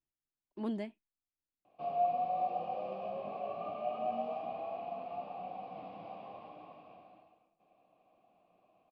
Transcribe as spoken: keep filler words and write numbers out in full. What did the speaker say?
뭔데?